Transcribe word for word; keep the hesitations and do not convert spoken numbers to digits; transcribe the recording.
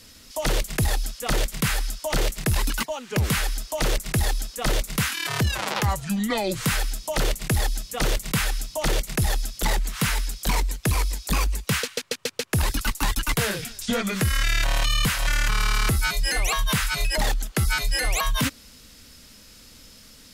Have you know?